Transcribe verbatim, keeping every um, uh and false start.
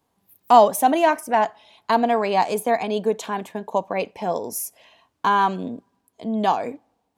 Oh, somebody asked about amenorrhea. Is there any good time to incorporate pills? Um, no.